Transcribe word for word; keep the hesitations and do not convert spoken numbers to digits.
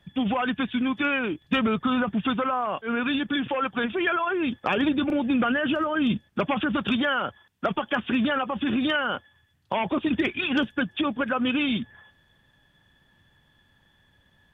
Pouvoir aller faire sur nous, que que la pour faire là. Il est plus fort le préfet, alors il. Allez, il démonte dans la neige, alors il. N'a pas fait ce rien. N'a pas cassé rien, n'a pas fait rien. Encore s'il était irrespectueux auprès de la mairie.